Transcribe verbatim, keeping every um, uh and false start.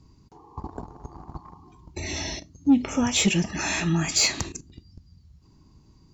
Не плачь, родная мать.